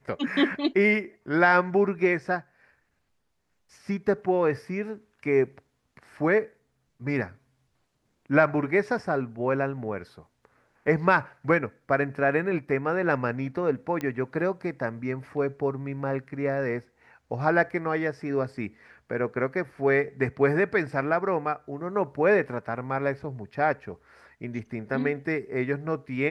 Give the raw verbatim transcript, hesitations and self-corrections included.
Y la hamburguesa, sí te puedo decir que fue, mira, la hamburguesa salvó el almuerzo. Es más, bueno, para entrar en el tema de la manito del pollo, yo creo que también fue por mi malcriadez. Ojalá que no haya sido así, pero creo que fue, después de pensar la broma, uno no puede tratar mal a esos muchachos. Mm, Indistintamente, ellos no tienen